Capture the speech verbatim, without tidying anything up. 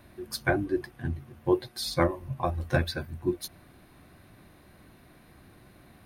It expanded and imported several other types of goods.